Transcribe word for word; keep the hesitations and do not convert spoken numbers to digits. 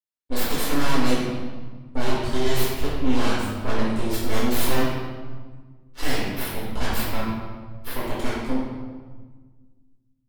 Mister Smiley, will you please pick me up one of these men, sir? Thanks, Impossible, said the captain.